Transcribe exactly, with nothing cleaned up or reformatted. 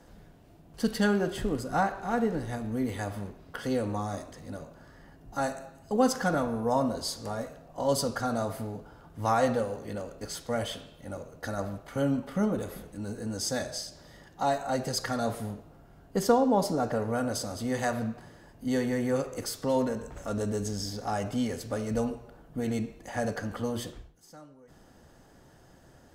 To tell you the truth, I, I didn't have really have a clear mind, you know. I, it was kind of rawness, right? Also kind of vital, you know, expression, you know, kind of prim primitive in the, in the sense. I, I just kind of, it's almost like a renaissance. You have, you, you, you exploded uh, the, these ideas, but you don't really had a conclusion.